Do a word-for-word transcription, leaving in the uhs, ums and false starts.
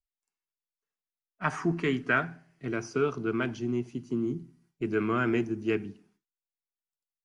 Afou Keïta est la sœur de Madjene Fitini et de Mohamed Diaby.